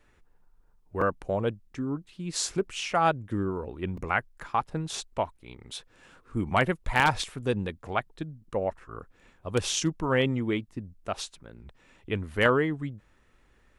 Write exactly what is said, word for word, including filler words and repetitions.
Whereupon a dirty, slipshod girl in black cotton stockings, who might have passed for the neglected daughter of a superannuated dustman, in very re-